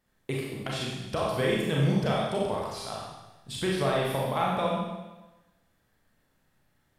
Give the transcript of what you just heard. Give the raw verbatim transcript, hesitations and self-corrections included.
Ik, als je dat weet, dan moet daar een topper achter staan. Een spits waar je van op aan kan.